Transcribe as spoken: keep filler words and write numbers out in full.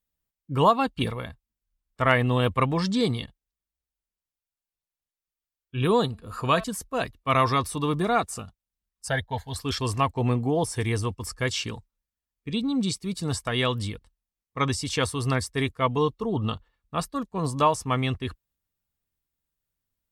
Глава первая. Тройное пробуждение. «Ленька, хватит спать, пора уже отсюда выбираться». Царьков услышал знакомый голос и резво подскочил. Перед ним действительно стоял дед. Правда, сейчас узнать старика было трудно, настолько он сдал с момента их